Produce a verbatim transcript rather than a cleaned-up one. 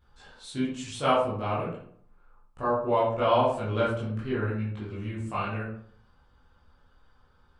Suit yourself about it. Park walked off and left him peering into the viewfinder.